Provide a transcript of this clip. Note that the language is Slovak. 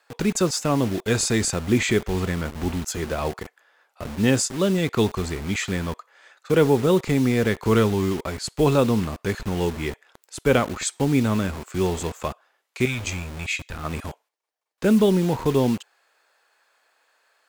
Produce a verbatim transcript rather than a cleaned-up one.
tridsaťstranovú esej sa bližšie pozrieme v budúcej dávke. A dnes len niekoľko z jej myšlienok, ktoré vo veľkej miere korelujú aj s pohľadom na technológie z pera už spomínaného filozofa Keiji Nishitaniho. Ten bol mimochodom